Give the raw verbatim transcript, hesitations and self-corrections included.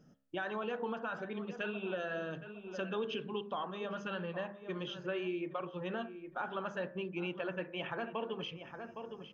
يعني وليكن مثلا على سبيل المثال آه، سندوتش الفول والطعميه مثلا هناك مش زي برضه هنا، باغلى مثلا اتنين جنيه تلاتة جنيه، حاجات برضه مش